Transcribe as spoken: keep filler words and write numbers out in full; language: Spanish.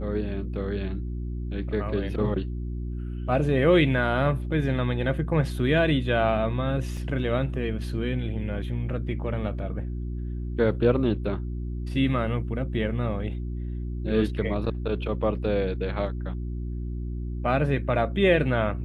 Todo bien, todo bien. ¿El que, Ah, que hizo bueno. hoy? Parce, hoy nada, pues en la mañana fui como a estudiar y ya más relevante, estuve en el gimnasio un ratico ahora en la tarde. ¿Qué piernita? Sí, mano, pura pierna hoy. ¿Y vos ¿Y qué qué? más has hecho aparte de, de jaca? Parce, para pierna,